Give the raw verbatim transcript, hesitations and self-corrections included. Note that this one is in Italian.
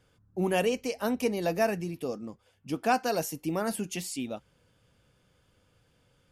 Una rete anche nella gara di ritorno, giocata la settimana successiva.